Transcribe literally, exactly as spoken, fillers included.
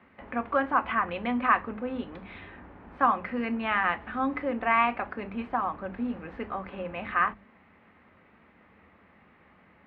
รบกวนสอบถามนิดนึงค่ะคุณผู้หญิงสองคืนเนี่ยห้องคืนแรกกับคืนที่สองคุณผู้หญิงรู้สึกโอเคไหมคะ